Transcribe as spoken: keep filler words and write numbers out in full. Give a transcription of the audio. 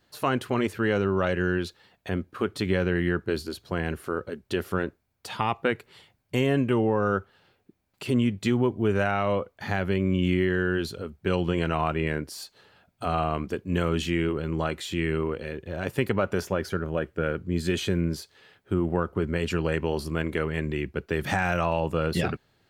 find twenty-three other writers and put together your business plan for a different topic? And or can you do it without having years of building an audience um, that knows you and likes you? And I think about this like sort of like the musicians who work with major labels and then go indie, but they've had all the yeah. sort of